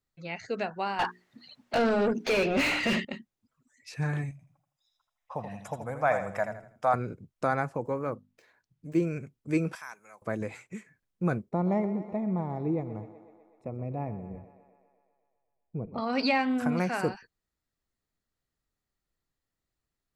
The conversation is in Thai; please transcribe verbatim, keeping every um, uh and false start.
อย่างเงี้ยคือแบบว่าเออเก่ง ใช่ผมผมไม่ไหวเหมือนกันตอนตอนนั้นผมก็แบบวิ่งวิ่งผ่านมันออกไปเลยเหมือนตอนแรกได้มาหรือยังนะจำไม่ได้เหมือนกันเหมือนอ๋อยังครั้งแรกค่ะสุด